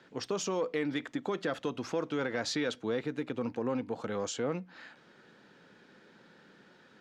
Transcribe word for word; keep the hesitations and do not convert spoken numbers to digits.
Ωστόσο, ενδεικτικό και αυτό του φόρτου εργασίας που έχετε και των πολλών υποχρεώσεων,